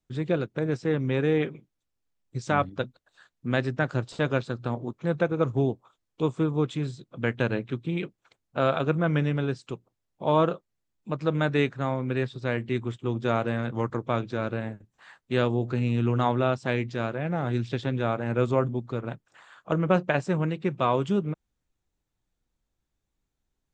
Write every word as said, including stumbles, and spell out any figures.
मुझे क्या लगता है, जैसे मेरे हिसाब हम्म। तक मैं जितना खर्चा कर सकता हूँ उतने तक अगर हो तो फिर वो चीज बेटर है। क्योंकि अ, अगर मैं मिनिमलिस्ट हूँ और मतलब मैं देख रहा हूँ मेरे सोसाइटी कुछ लोग जा रहे हैं, वाटर पार्क जा रहे हैं, या वो कहीं लोनावला साइड जा रहे हैं ना, हिल स्टेशन जा रहे हैं, रिजॉर्ट बुक कर रहे हैं, और मेरे पास पैसे होने के बावजूद